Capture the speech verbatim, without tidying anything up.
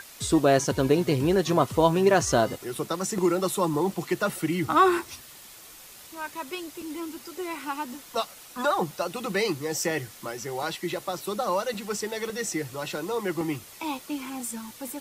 Suba, essa também termina de uma forma engraçada. Eu só tava segurando a sua mão porque tá frio. Ah, eu acabei entendendo tudo errado. Ah, não, tá tudo bem, é sério. Mas eu acho que já passou da hora de você me agradecer. Não acha não, Megumin? É, tem razão. Você